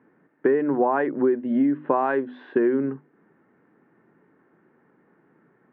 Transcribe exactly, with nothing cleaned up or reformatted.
Ben White with U five soon.